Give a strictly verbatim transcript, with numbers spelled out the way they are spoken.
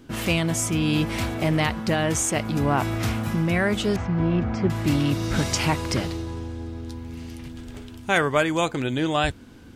fantasy, and that does set you up. Marriages need to be protected. Hi, everybody. Welcome to New Life.